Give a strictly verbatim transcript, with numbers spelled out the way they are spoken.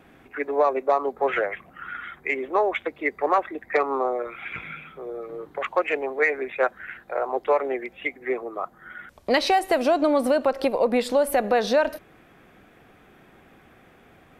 ліквідували дану пожежу. І знову ж таки, по наслідкам пошкодженим виявився моторний відсік двигуна. На щастя, в жодному з випадків обійшлося без жертв.